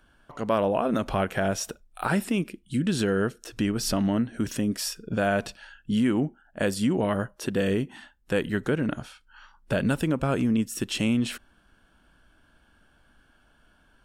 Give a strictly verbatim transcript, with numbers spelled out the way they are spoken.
talk about a lot in the podcast, I think you deserve to be with someone who thinks that you, as you are today, that you're good enough, that nothing about you needs to change.